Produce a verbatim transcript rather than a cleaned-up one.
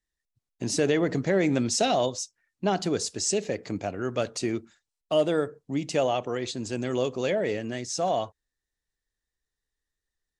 And so they were comparing themselves, not to a specific competitor, but to other retail operations in their local area. And they saw